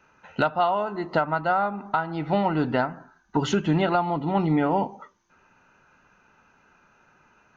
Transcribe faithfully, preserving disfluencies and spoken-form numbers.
La parole est à Madame Anne Yvon Le Dain, pour soutenir l'amendement numéro